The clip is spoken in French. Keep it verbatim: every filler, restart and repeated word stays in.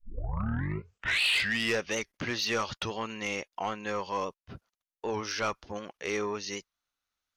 Puis avec plusieurs tournées en Europe, au Japon et aux États-Unis.